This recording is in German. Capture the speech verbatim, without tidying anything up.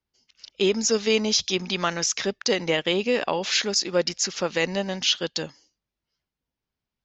Ebenso wenig geben die Manuskripte in der Regel Aufschluss über die zu verwendenden Schritte.